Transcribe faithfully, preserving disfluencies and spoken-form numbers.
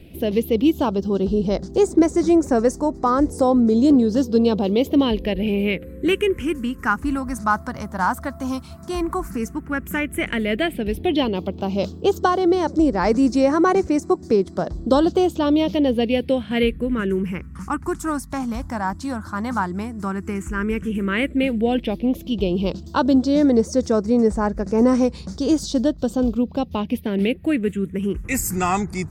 Service से भी साबित हो रही है। इस मैसेजिंग सर्विस को पाँच सौ मिलियन यूजर्स दुनिया भर में इस्तेमाल कर रहे हैं। लेकिन फिर भी काफी लोग इस बात पर एतराज करते हैं कि इनको फेसबुक वेबसाइट से अलग सर्विस पर जाना पड़ता है। इस बारे में अपनी राय दीजिए हमारे फेसबुक पेज पर। दौलत इस्लामिया का नजरिया तो हर एक को मालूम है और कुछ रोज पहले कराची और खानेवाल में दौलत इस्लामिया की हिमायत में वॉल चॉकिंग्स की गई हैं। अब इंटीरियर मिनिस्टर चौधरी निसार का कहना है कि इस शिद्दत पसंद ग्रुप का पाकिस्तान में कोई वजूद नहीं। इस नाम की